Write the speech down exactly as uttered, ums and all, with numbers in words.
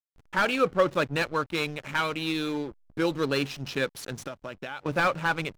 how do you approach like networking? How do you build relationships and stuff like that without having it